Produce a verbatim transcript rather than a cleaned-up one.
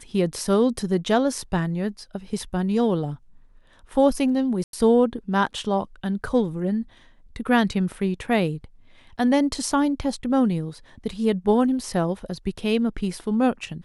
he had sold to the jealous Spaniards of Hispaniola, forcing them with sword, matchlock, and culverin to grant him free trade, and then to sign testimonials that he had borne himself as became a peaceful merchant,